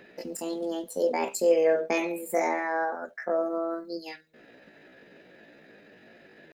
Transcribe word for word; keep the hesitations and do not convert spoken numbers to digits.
containing antibacterial benzoyl cholium.